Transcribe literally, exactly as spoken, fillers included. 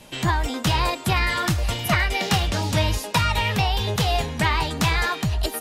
Pony, get down. Time to make a wish, better make it right now. It's